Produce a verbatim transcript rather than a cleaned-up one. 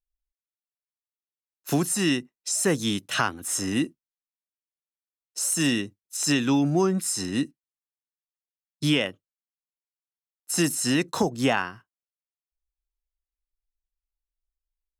夫子食以堂之，使子路问之，言：子之曲也。